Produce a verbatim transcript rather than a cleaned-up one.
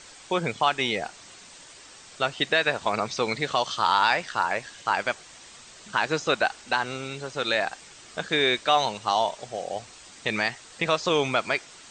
พูดถึงข้อดีอ่ะเราคิดได้แต่ของซัมซุงที่เขาขายขายขายแบบขายสุดๆอ่ะดันสุดๆเลยอ่ะก็คือกล้องของเขาโอ้โหเห็นไหมที่เขาซูมแบบไม่